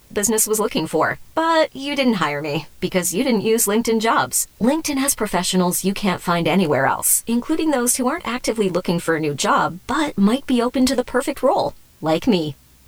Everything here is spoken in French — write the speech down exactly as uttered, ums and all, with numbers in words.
business was looking for. But you didn't hire me because you didn't use LinkedIn Jobs. LinkedIn has professionals you can't find anywhere else, including those who aren't actively looking for a new job, but might be open to the perfect role, like me.